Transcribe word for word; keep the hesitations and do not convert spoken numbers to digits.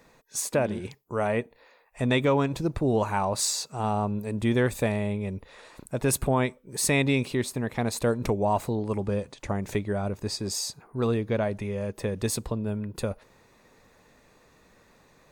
study, mm-hmm. right? And they go into the pool house um, and do their thing. And at this point, Sandy and Kirsten are kind of starting to waffle a little bit to try and figure out if this is really a good idea to discipline them to